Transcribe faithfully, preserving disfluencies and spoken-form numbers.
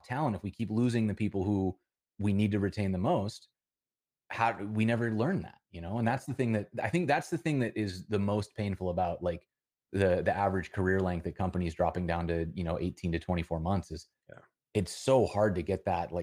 talent, if we keep losing the people who we need to retain the most, how we never learn that, you know? And that's the thing that I think that's the thing that is the most painful about like the, the average career length at companies dropping down to, you know, eighteen to twenty-four months is yeah. it's so hard to get that like